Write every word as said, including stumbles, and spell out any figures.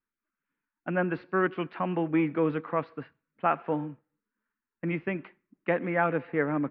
And then the spiritual tumbleweed goes across the platform. And you think, get me out of here, I'm a